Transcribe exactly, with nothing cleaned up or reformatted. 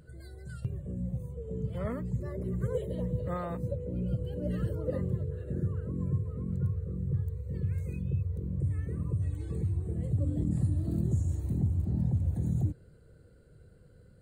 Hah? Ah.